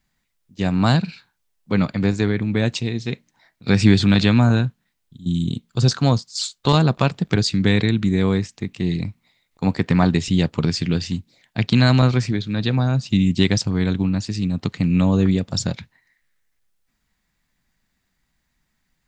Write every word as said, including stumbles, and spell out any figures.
llamar, bueno, en vez de ver un V H S, recibes una llamada y, o sea, es como s- toda la parte, pero sin ver el video este que como que te maldecía, por decirlo así. Aquí nada más recibes una llamada si llegas a ver algún asesinato que no debía pasar.